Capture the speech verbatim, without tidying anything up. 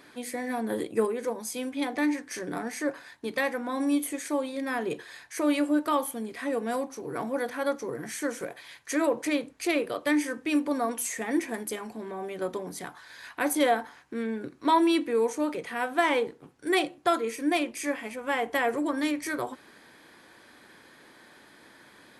你身上的有一种芯片，但是只能是你带着猫咪去兽医那里，兽医会告诉你它有没有主人或者它的主人是谁，只有这这个，但是并不能全程监控猫咪的动向。而且，嗯，猫咪比如说给它外内到底是内置还是外带，如果内置的话。